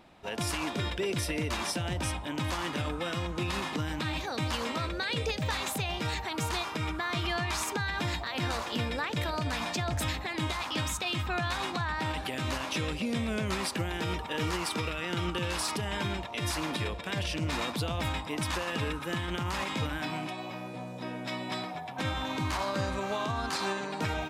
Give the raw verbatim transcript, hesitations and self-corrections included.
Let's see the big city sights and find how well we blend. I hope you won't mind if I say I'm smitten by your smile. I hope you like all my jokes and that you'll stay for a while. I get that your humor is grand, at least what I understand. It seems your passion rubs off, it's better than I planned. All I ever wanted